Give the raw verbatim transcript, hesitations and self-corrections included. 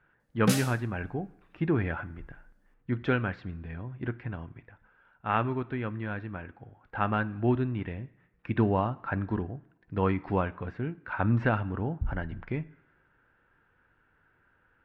염려하지 말고 기도해야 합니다. 육 절 말씀인데요. 이렇게 나옵니다. 아무것도 염려하지 말고 다만 모든 일에 기도와 간구로 너희 구할 것을 감사함으로 하나님께